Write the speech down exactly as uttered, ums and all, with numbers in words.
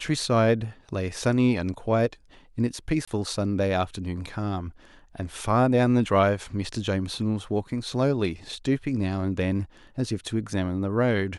countryside lay sunny and quiet in its peaceful Sunday afternoon calm, and far down the drive Mister Jameson was walking slowly, stooping now and then as if to examine the road.